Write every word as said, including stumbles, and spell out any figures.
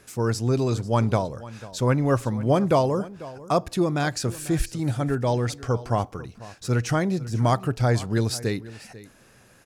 for as little as one dollar. So anywhere from one dollar up to a max of fifteen hundred dollars per property. So they're trying to democratize real estate.